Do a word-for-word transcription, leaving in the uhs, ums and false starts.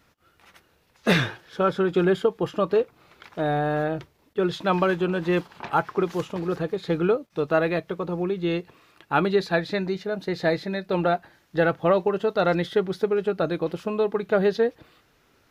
সরাসরি চলে এসো প্রশ্নতে। চল্লিশ নাম্বারের জন্য যে আট করে প্রশ্নগুলো থাকে সেগুলো। তো তার আগে একটা কথা বলি যে আমি যে সাজেশন দিয়েছিলাম সেই সাজেশনের তোমরা যারা ফলো করেছো তারা নিশ্চয়ই বুঝতে পেরেছো তাদের কত সুন্দর পরীক্ষা হয়েছে।